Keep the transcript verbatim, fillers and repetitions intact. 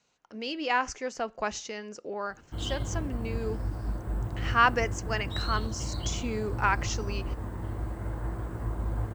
maybe ask yourself questions or set some new habits when it comes to actually